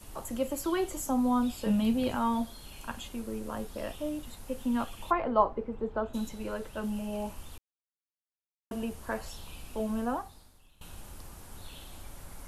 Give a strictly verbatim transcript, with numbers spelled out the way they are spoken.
Got to give this away to someone, so maybe I'll actually really like it. Okay, just picking up quite a lot because this does seem to be like a more heavily pressed formula.